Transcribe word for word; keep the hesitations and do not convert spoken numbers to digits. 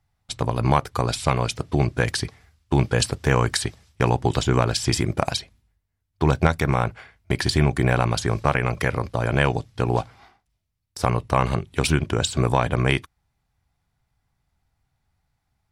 kiinnostavalle matkalle sanoista tunteeksi, tunteista teoiksi ja lopulta syvälle sisimpääsi. Tulet näkemään, miksi sinunkin elämäsi on tarinan kerrontaa ja neuvottelua. Sanotaanhan jo syntyessämme vaihdamme itse.